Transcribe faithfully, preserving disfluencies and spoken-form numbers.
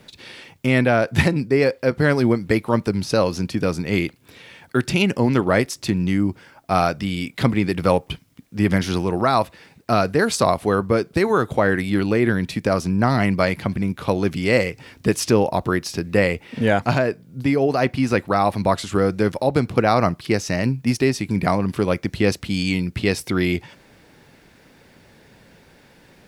And uh, then they apparently went bankrupt themselves in two thousand eight. Urtain owned the rights to new, uh, the company that developed The Adventures of Little Ralph, uh, their software, but they were acquired a year later in two thousand nine by a company called Olivier that still operates today. Yeah. Uh, the old I Ps like Ralph and Boxers Road, they've all been put out on P S N these days, so you can download them for like the P S P and P S three.